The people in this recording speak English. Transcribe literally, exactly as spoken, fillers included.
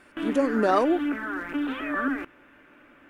You don't know?